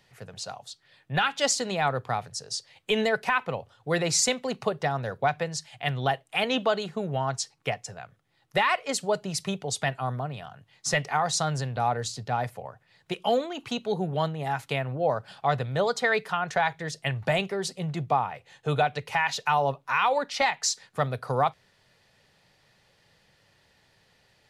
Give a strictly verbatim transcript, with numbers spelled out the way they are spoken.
for themselves. Not just in the outer provinces, in their capital, where they simply put down their weapons and let anybody who wants get to them. That is what these people spent our money on, sent our sons and daughters to die for. The only people who won the Afghan war are the military contractors and bankers in Dubai who got to cash all of our checks from the corrupt